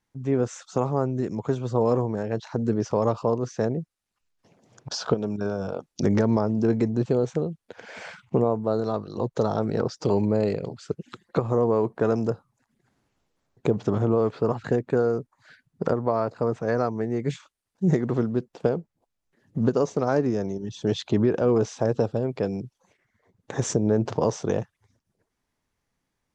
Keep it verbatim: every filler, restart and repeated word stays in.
دي بس بصراحة ما عندي، ما كنتش بصورهم يعني، ما كانش حد بيصورها خالص يعني. بس كنا بن- بنتجمع عند بيت جدتي مثلا، ونقعد بقى نلعب القطة العامية واستغماية وكهرباء والكلام ده. كانت بتبقى حلوة أوي بصراحة. تخيل كده أربع خمس عيال عمالين يجروا يجروا في البيت، فاهم؟ البيت أصلا عادي يعني، مش مش كبير أوي، بس ساعتها فاهم كان تحس إن أنت في قصر يعني.